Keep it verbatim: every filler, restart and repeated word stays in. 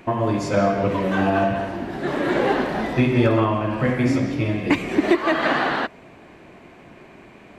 Normally sound when you're mad. Leave me alone and bring me some candy.